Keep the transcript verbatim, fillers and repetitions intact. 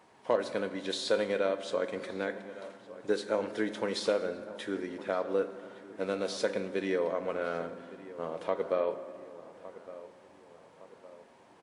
part is going to be just setting it up so I can connect this Elm three twenty-seven to the tablet, and then the second video I'm going to uh, talk about